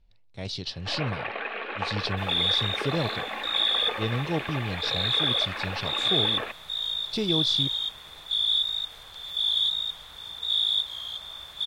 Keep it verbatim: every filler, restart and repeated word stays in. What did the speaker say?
改写程式码以及整理文献资料等，也能够避免重复及减少错误，借由其